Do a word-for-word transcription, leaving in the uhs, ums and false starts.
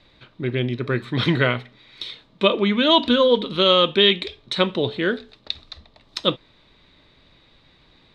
Maybe I need a break from Minecraft. But we will build the big temple here.